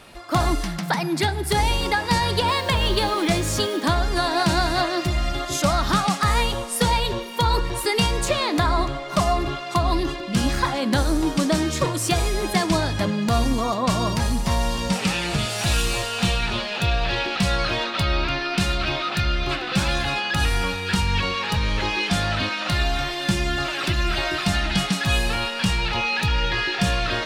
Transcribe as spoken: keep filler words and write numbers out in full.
反正醉到了也没有人心疼，说好爱随风，思念却闹哄哄，你还能不能出现在我的梦？